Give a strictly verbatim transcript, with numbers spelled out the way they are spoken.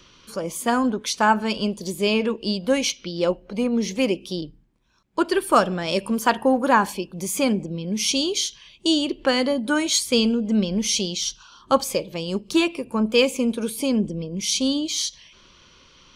reflexão do que estava entre zero e dois π, é o que podemos ver aqui. Outra forma é começar com o gráfico de seno de menos x e ir para dois seno de menos x. Observem o que é que acontece entre o seno de menos x